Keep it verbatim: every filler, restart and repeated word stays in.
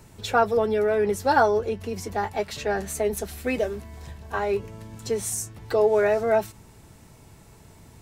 Travel on your own as well, it gives you that extra sense of freedom. I just go wherever I